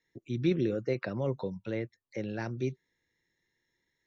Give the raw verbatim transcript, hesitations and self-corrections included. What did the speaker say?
i biblioteca molt complet en l'àmbit